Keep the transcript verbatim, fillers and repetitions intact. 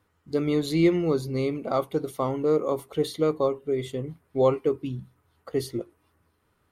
The museum was named after the founder of Chrysler Corporation, Walter P. Chrysler.